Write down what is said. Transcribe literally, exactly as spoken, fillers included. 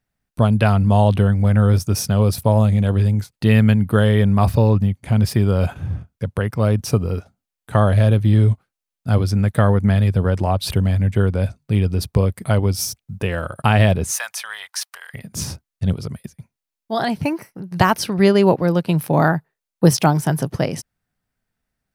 rundown mall during winter as the snow is falling and everything's dim and gray and muffled, and you kind of see the, the brake lights of the car ahead of you. I was in the car with Manny, the Red Lobster manager, the lead of this book. I was there. I had a sensory experience, and it was amazing. Well, I think that's really what we're looking for with Strong Sense of Place.